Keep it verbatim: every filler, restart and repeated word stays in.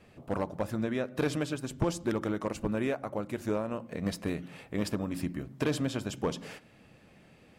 por la ocupación de vía tres meses después de lo que le correspondería a cualquier ciudadano en este, en este municipio. Tres meses después.